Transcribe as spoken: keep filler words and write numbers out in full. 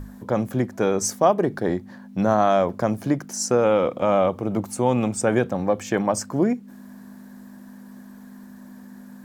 конфликта с фабрикой на конфликт с э, продукционным советом вообще Москвы.